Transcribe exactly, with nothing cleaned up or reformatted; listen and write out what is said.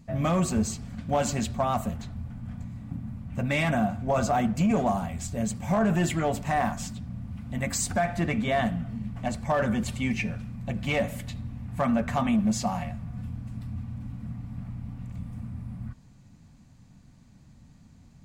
Moses was his prophet. The manna was idealized as part of Israel's past and expected again as part of its future, a gift from the coming Messiah.